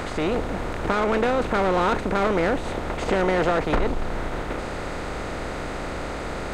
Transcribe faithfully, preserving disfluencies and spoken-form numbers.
seat, power windows, power locks, and power mirrors. Exterior mirrors are heated.